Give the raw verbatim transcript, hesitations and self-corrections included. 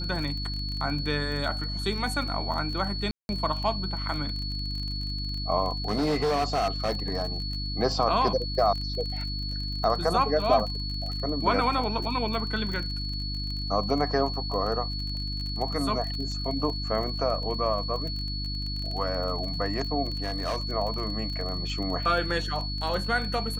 ده هناك عند في الحسين مثلا، او عند واحد تاني اسمه فرحات بتاع حمام. اه ونيجي كده مثلا على الفجر يعني نسهر اه كده نرجع على الصبح. انا بتكلم بالظبط. بجد على اه فكره، بتكلم وانا بجد. وانا والله وانا والله بتكلم بجد. قضينا كده يوم في القاهره، ممكن بالظبط. نحجز فندق فاهم انت، اوضه دبل و- ونبيته يعني، قصدي نقعدوا يومين كمان مش يوم واحد. طيب ماشي اه اه اسمعني، طب اسمعني